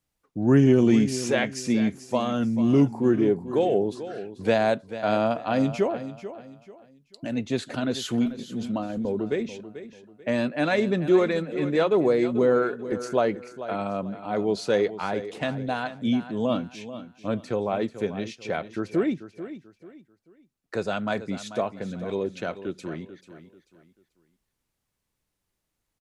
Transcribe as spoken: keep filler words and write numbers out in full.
really, really sexy, sexy, fun, fun lucrative, lucrative goals, goals that, that uh, I enjoy. I enjoy. And it just kind of sweetens my motivation. And and I even do it in, in the other way, where it's like, um, I will say, I cannot eat lunch until I finish chapter three. Because I might be stuck in the middle of chapter three.